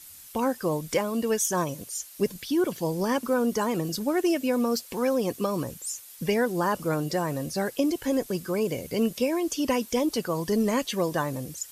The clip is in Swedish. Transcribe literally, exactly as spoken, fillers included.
Sparkle down to a science with beautiful lab-grown diamonds worthy of your most brilliant moments. Their lab-grown diamonds are independently graded and guaranteed identical to natural diamonds,